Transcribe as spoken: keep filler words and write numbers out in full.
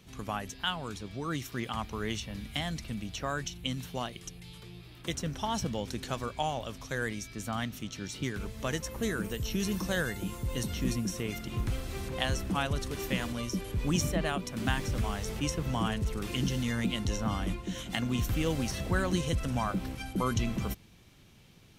provides hours of worry-free operation, and can be charged in flight. It's impossible to cover all of Clarity's design features here, but it's clear that choosing Clarity is choosing safety. As pilots with families, we set out to maximize peace of mind through engineering and design, and we feel we squarely hit the mark, merging performance